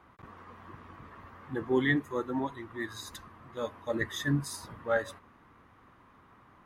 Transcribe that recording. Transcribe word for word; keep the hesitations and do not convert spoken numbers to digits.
Napoleon furthermore increased the collections by establishing a Royal Treasury.